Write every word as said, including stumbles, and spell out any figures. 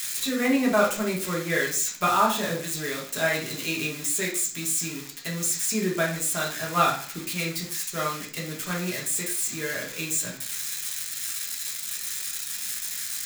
After reigning about twenty-four years, Baasha of Israel died in eight eighty-six B C and was succeeded by his son Elah, who came to the throne in the twentieth and sixth year of Asa.